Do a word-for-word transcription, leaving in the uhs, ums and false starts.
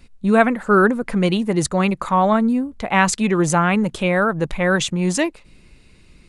You haven't heard of a committee that is going to call on you to ask you to resign the care of the parish music?